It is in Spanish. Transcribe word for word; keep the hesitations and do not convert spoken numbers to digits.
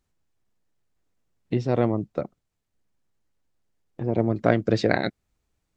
Y esa remontada, esa remontada impresionante.